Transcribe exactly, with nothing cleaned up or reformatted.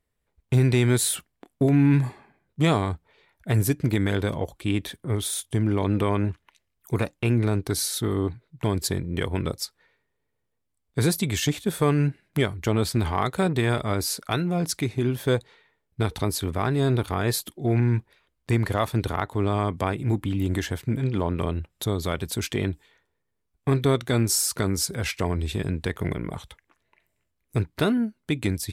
in dem es um, ja, ein Sittengemälde auch geht aus dem London oder England des äh, neunzehnten Jahrhunderts. Es ist die Geschichte von ja, Jonathan Harker, der als Anwaltsgehilfe nach Transsilvanien reist, um dem Grafen Dracula bei Immobiliengeschäften in London zur Seite zu stehen und dort ganz, ganz erstaunliche Entdeckungen macht. Und dann beginnt sich